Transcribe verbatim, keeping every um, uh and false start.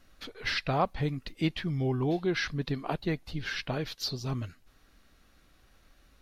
Stab hängt etymologisch mit dem Adjektiv steif zusammen.